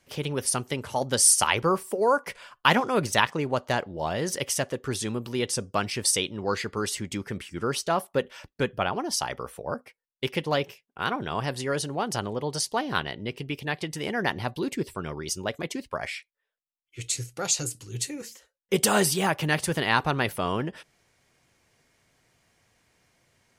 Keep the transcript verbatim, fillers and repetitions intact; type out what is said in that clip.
with something called the Cyber Fork. I don't know exactly what that was, except that presumably it's a bunch of Satan worshippers who do computer stuff, but but but I want a Cyber Fork. It could, like, I don't know, have zeros and ones on a little display on it, and it could be connected to the internet and have Bluetooth for no reason, like my toothbrush. Your toothbrush has Bluetooth? It does, yeah. It connects with an app on my phone.